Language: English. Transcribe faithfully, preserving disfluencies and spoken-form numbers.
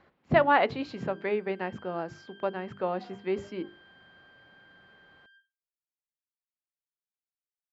sec one actually she's a very very nice girl, a super nice girl. She's very sweet.